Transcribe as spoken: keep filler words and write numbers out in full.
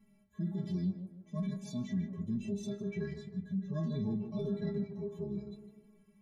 Frequently, twentieth century provincial secretaries would concurrently hold other cabinet portfolios.